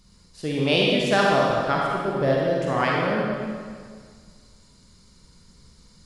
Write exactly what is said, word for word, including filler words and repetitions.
So you made yourself a comfortable bed in the drawing room.